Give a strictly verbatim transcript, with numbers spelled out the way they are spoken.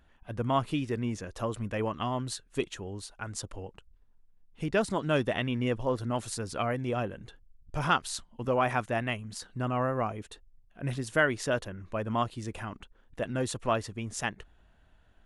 and the Marquis de Niza tells me they want arms, victuals, and support. He does not know that any Neapolitan officers are in the island. Perhaps, although I have their names, none are arrived, and it is very certain, by the Marquis's account, that no supplies have been sent.